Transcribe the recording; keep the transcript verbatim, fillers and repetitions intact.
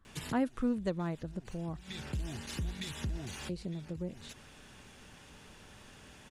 I have proved the right of the poor, of the rich.